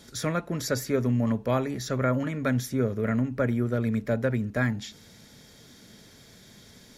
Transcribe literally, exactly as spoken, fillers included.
Són la concessió d'un monopoli sobre una invenció durant un període limitat de vint anys.